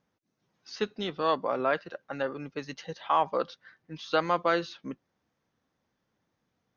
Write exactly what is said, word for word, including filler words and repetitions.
Sidney Werber leitet an der Universität Harvard in Zusammenarbeit mit